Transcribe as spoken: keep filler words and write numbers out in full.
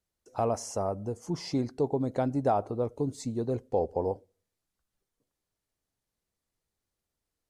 al-Assad fu scelto come candidato dal Consiglio del Popolo.